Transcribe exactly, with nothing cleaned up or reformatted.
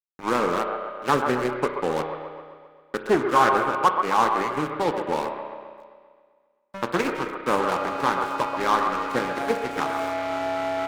Roller nudging his footboard. The two drivers are hotly arguing whose fault it was. A policeman strolled up and trying to stop the argument going to fisticuffs.